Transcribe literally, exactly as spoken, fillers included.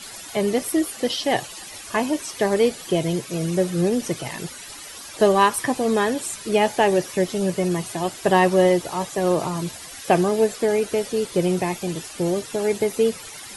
And this is the shift. I had started getting in the rooms again. The last couple of months, yes, I was searching within myself, but I was also, um, summer was very busy, getting back into school was very busy.